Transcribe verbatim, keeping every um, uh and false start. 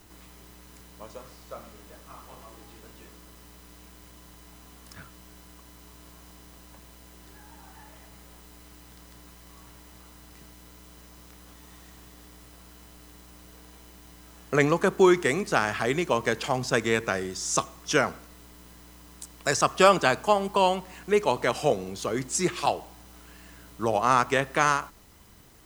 马上上面讲啊，我们几个卷。靈錄嘅背景就係喺呢個嘅創世記嘅第十章。第十章就係剛剛呢個嘅洪水之後，挪亞嘅一家